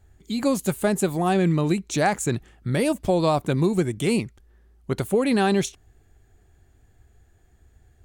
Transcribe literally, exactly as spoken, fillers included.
Eagles defensive lineman Malik Jackson may have pulled off the move of the game, with the 49ers